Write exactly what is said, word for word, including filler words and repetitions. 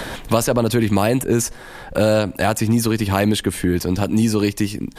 Was er aber natürlich meint ist, äh, er hat sich nie so richtig heimisch gefühlt und hat nie so richtig